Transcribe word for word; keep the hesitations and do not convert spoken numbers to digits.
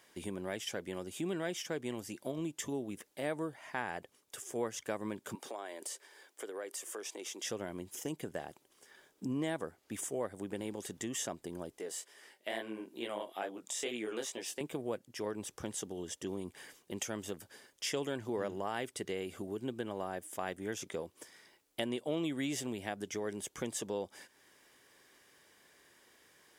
the Human Rights Tribunal. The Human Rights Tribunal is the only tool we've ever had to force government compliance for the rights of First Nation children. I mean, think of that. Never before have we been able to do something like this. And, you know, I would say to your listeners, think of what Jordan's Principle is doing in terms of children who are alive today who wouldn't have been alive five years ago. And the only reason we have the Jordan's Principle